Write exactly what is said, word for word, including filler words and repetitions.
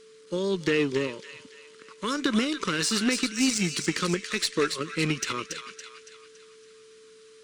all day long. On-demand classes make it easy to become an expert on any topic.